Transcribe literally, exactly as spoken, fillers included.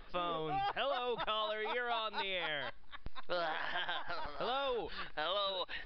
Phones. Hello, caller. You're on the air. Hello. Hello.